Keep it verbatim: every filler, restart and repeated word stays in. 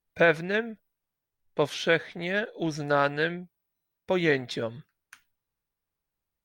pewnym, powszechnie uznanym pojęciom